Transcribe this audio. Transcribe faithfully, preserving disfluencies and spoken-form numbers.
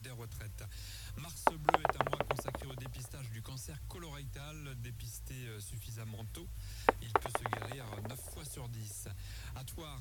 des retraites. Mars bleu est un mois consacré au dépistage du cancer colorectal, dépisté suffisamment tôt. Il peut se guérir neuf fois sur dix. À Thouars,